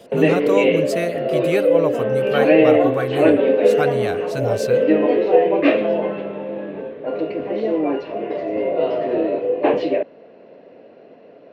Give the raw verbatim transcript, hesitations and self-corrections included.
नोंहाथ' मोनसे गिदिर अलखदनिफ्राय बारग'बायलै सानिया जोंहासो।